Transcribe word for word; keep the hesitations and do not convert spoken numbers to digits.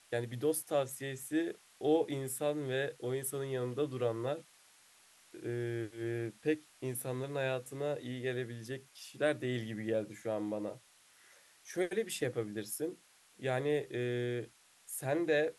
Yani bir dost tavsiyesi o insan ve o insanın yanında duranlar e, pek insanların hayatına iyi gelebilecek kişiler değil gibi geldi şu an bana. Şöyle bir şey yapabilirsin. Yani e, sen de